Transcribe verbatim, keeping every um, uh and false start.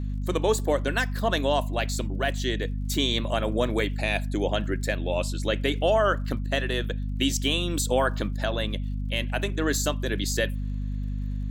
for the most part, they're not coming off like some wretched team on a one-way path to one hundred ten losses. Like, they are competitive. These games are compelling. And I think there is something to be said